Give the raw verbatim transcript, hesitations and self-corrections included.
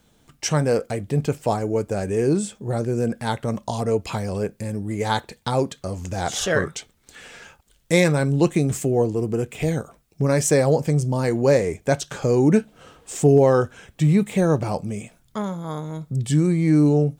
trying to identify what that is rather than act on autopilot and react out of that sure. hurt. And I'm looking for a little bit of care. When I say I want things my way, that's code for, do you care about me? Uh-huh. Do you